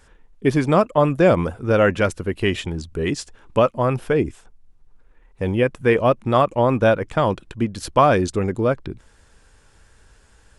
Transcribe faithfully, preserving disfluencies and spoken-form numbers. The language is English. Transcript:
It is not on them that our justification is based, but on faith. And yet they ought not on that account to be despised or neglected.